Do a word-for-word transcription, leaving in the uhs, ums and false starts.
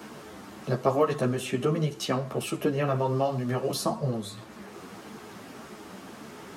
La parole est à Monsieur Dominique Tian, pour soutenir l'amendement numéro cent onze.